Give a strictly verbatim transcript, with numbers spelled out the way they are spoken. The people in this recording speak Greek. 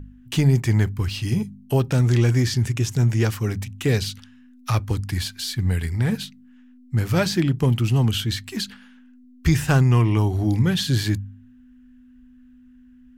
εκείνη την εποχή, όταν δηλαδή οι συνθήκες ήταν διαφορετικές από τις σημερινές. Με βάση λοιπόν τους νόμους φυσικής πιθανολογούμε, συζητούμε